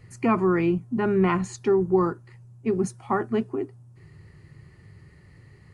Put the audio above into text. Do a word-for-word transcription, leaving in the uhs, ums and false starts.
Discovery, the master work. It was part liquid,